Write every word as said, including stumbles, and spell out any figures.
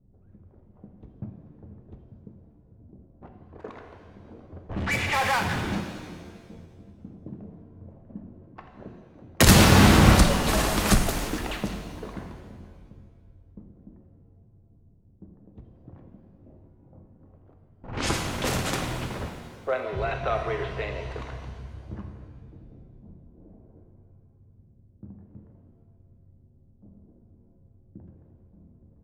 Friendly, last operator standing.